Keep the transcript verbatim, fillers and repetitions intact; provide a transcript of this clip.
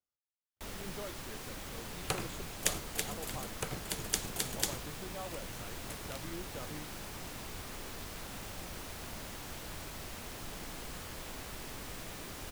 If you enjoyed this episode, be sure to subscribe to Apple Podcasts or by visiting our website at w w w